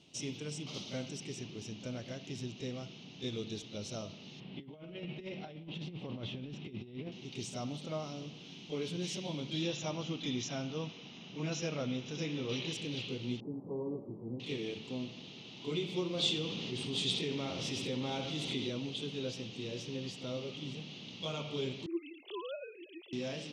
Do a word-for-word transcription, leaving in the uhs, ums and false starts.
cifras importantes que se presentan acá, que es el tema de los desplazados. Igualmente hay muchas informaciones que llegan y que estamos trabajando, por eso en este momento ya estamos utilizando unas herramientas tecnológicas que nos permiten todo lo que tiene que ver con, con información. Es un sistema, sistema ARGIS que ya muchas de las entidades en el estado lo utilizan para poder